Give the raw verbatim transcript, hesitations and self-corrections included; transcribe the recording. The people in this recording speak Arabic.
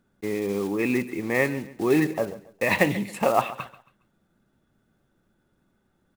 إيه، وقلة إيمان وقلة أدب يعني بصراحة.